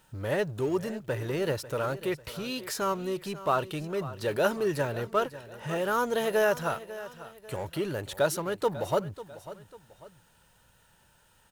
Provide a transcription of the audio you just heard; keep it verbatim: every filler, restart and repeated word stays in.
मैं दो दिन पहले रेस्तरां के ठीक सामने की पार्किंग में जगह मिल जाने पर हैरान रह गया था, क्योंकि लंच का समय तो बहुत